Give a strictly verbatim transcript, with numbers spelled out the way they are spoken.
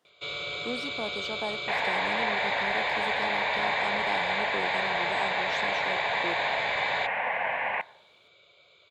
روزی پادشاه برای پوست‌کردن میوه کار تیزی طلب کرد، اما در حین بریدن میوه انگشتش را برید.